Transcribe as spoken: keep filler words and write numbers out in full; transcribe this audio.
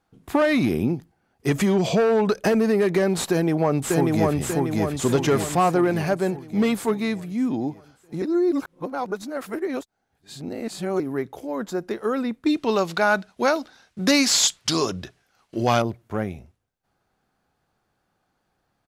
Praying, if you hold anything against anyone, forgive anyone, him, forgive anyone, so that your Father in heaven may forgive you. This necessarily records that the early people of God, well, they stood while praying.